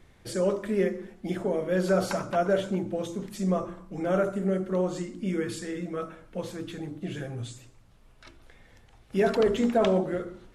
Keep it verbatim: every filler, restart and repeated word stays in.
se otkrije njihova veza sa tadašnjim postupcima u narativnoj prozi i u esejima posvećenim književnosti. Iako je čitavog